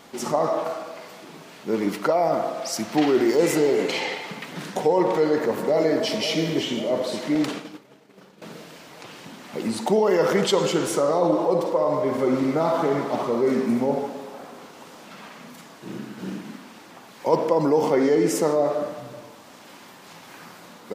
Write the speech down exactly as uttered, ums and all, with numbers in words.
יצחק ורבקה, סיפור אליעזר, כל פרק כ"ד, שישים ושבעה פסוקים. האזכור היחיד שם של שרה הוא עוד פעם ב"וינחם אחרי אמו". עוד פעם לא חיי שרה.